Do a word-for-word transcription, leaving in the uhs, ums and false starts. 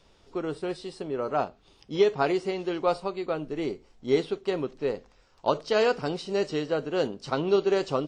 그릇을 씻음이러라. 이에 바리새인들과 서기관들이 예수께 묻되 어찌하여 당신의 제자들은 장로들의 전